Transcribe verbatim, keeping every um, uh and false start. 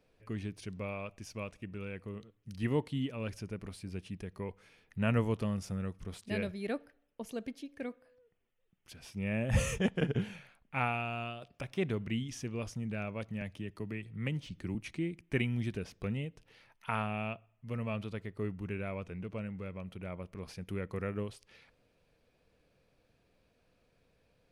Jakože třeba ty svátky byly jako divoký, ale chcete prostě začít jako na novo ten rok prostě. Na nový rok, oslepičí krok. Přesně. A tak je dobrý si vlastně dávat nějaké jakoby menší krůčky, které můžete splnit a ono vám to tak jako bude dávat ten dopamin, bude vám to dávat vlastně tu jako radost.